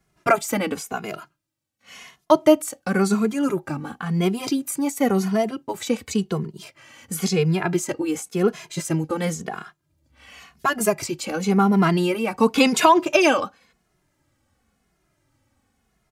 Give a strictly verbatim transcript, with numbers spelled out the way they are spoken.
Proč se nedostavil? Otec rozhodil rukama a nevěřícně se rozhlédl po všech přítomných. Zřejmě, aby se ujistil, že se mu to nezdá. Pak zakřičel, že mám manýry jako Kim Jong-il.